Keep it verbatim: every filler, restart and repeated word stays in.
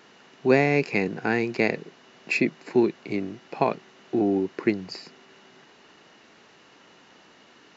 where can I get Cheap Food in Port au Prince